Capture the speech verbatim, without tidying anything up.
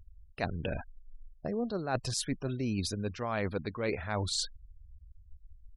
Gander. They want a lad to sweep the leaves in the drive at the great house.